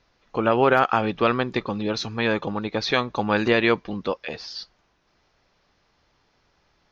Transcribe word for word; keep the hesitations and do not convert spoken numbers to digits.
Colabora habitualmente con diversos medios de comunicación como eldiario punto es.